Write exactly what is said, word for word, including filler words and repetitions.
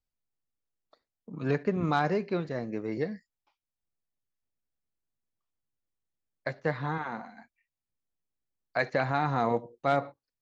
लेकिन मारे क्यों जाएंगे भैया? अच्छा हाँ। अच्छा हाँ हाँ, वो प,